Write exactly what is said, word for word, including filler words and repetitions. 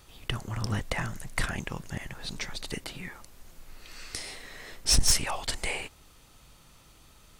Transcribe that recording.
You don't want to let down the kind old man who has entrusted it to you. Since the olden days,